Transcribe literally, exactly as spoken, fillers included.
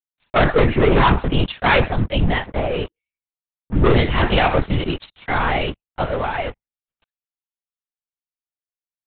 or for curiosity, try something that they wouldn't have the opportunity to try otherwise.